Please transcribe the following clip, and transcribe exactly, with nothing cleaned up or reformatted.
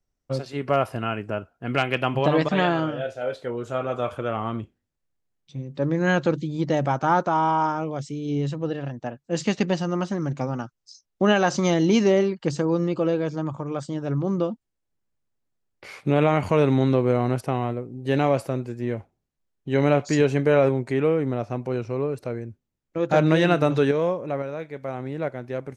Es así para cenar y tal. En plan, que tampoco Tal nos vez vaya a una, rayar, ¿sabes? Que voy a usar la tarjeta de la mami. sí, también una tortillita de patata, algo así, eso podría rentar. Es que estoy pensando más en el Mercadona. Una lasaña del Lidl, que según mi colega es la mejor lasaña del mundo. No es la mejor del mundo, pero no está mal. Llena bastante, tío. Yo me las pillo Sí. siempre a la de un kilo y me las zampo yo solo, está bien. Luego A ver, no llena también, tanto. los- Yo, la verdad, que para mí la cantidad